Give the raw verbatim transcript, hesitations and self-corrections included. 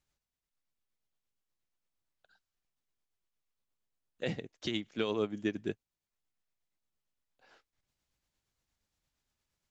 Evet, keyifli olabilirdi.